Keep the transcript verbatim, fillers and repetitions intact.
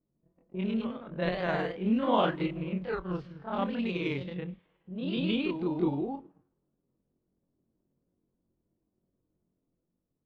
in, that are involved in interprocess communication need to